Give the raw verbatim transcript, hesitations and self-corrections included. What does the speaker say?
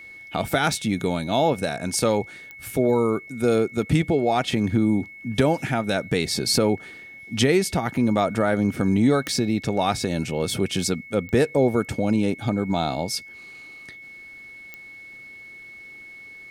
How fast are you going? All of that. And so for the the people watching who don't have that basis, so Jay's talking about driving from New York City to Los Angeles, which is a, a bit over twenty-eight hundred miles.